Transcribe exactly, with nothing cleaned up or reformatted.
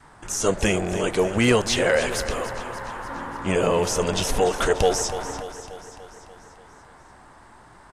Something like a wheelchair expo. You know, something just full of cripples.